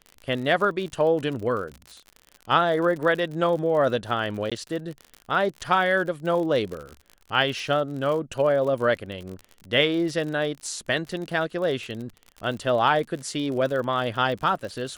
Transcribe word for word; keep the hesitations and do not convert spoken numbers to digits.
can never be told in words. I regretted no more the time wasted. I tired of no labor. I shunned no toil of reckoning, days and nights spent in calculation, until I could see whether my hypothesis